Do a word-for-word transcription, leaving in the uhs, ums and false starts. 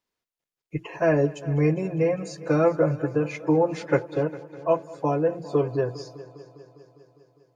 It has many names carved onto the stone structure of fallen soldiers.